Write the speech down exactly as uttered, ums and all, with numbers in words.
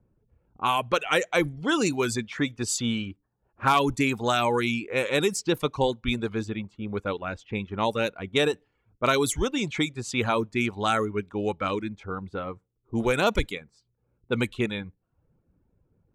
Uh, but I, I really was intrigued to see how Dave Lowry, and it's difficult being the visiting team without last change and all that. I get it. But I was really intrigued to see how Dave Lowry would go about in terms of who went up against the MacKinnon